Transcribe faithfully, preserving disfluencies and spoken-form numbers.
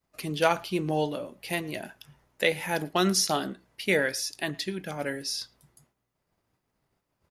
Kinjaki Molo, Kenya; they had one son, Pierce, and two daughters.